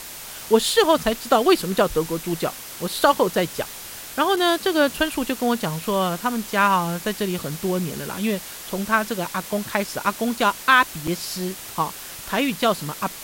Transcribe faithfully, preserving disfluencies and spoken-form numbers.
我事后才知道为什么叫德国猪脚，我稍后再讲。然后呢，这个村树就跟我讲说，他们家啊在这里很多年了啦，因为从他这个阿公开始，阿公叫阿别斯，好、哦，台语叫什么阿